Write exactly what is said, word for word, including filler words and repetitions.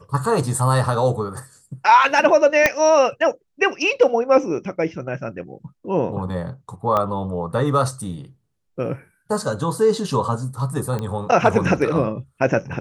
高市早苗派が多く、ああ、なるほどね。うん。でも、でもいいと思います。高石さなえさんでも。うん。もうね、ここはあの、もうダイバーシティ。うん。確か女性首相初、初ですよね、日本、あ、日はずはず、う本で言ったら。ん。はずはず、